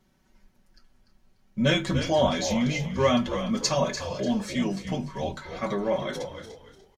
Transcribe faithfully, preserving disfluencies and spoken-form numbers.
No Comply's unique brand of metallic, horn-fueled punk rock had arrived.